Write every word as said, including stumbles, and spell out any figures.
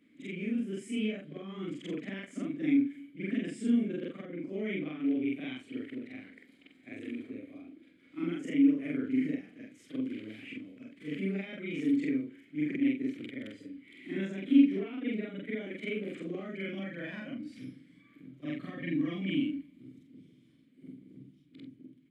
to use the C F bonds to attack something, you can assume that the carbon-chlorine bond will be faster to attack as a nucleophile. I'm not saying you'll ever do that. That's totally irrational. But if you had reason to, you could make this comparison. And as I keep dropping down the periodic table to larger and larger atoms, like carbon-bromine,